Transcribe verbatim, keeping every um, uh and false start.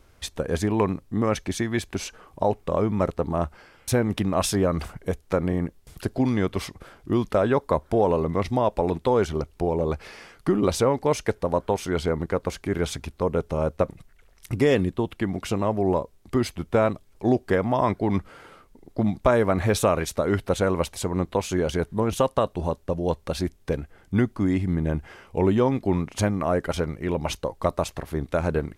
Ja silloin myöskin sivistys auttaa ymmärtämään senkin asian, että niin se kunnioitus yltää joka puolelle, myös maapallon toiselle puolelle. Kyllä se on koskettava tosiasia, mikä tuossa kirjassakin todetaan, että geenitutkimuksen avulla pystytään lukemaan, kun, kun päivän Hesarista yhtä selvästi semmoinen tosiasia, että noin satatuhatta vuotta sitten nykyihminen oli jonkun sen aikaisen ilmastokatastrofin tähden